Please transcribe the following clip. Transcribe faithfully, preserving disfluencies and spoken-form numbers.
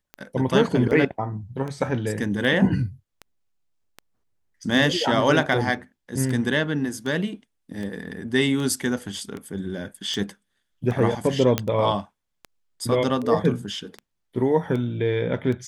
طب ما تروح طيب خلي اسكندريه يا بالك. عم، تروح الساحل ليه؟ اسكندرية. اسكندريه يا ماشي، عم زي اقول لك على الفل. حاجة. امم. اسكندرية بالنسبة لي دي يوز كده في الش... في ال... في الشتاء. دي حقيقه، اروحها في صد الشتاء، رد اه. اه. لو صد رد على تروح طول في الشتاء. تروح ال- اكلة